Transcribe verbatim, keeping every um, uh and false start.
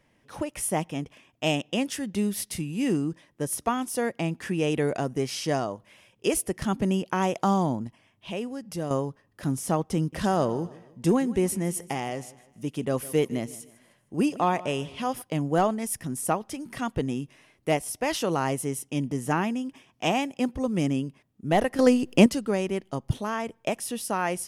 Quick second and introduce to you the sponsor and creator of this show. It's the company I own, Haywood Doe Consulting Co., doing business as Vicky Doe Fitness. We are a health and wellness consulting company that specializes in designing and implementing medically integrated applied exercise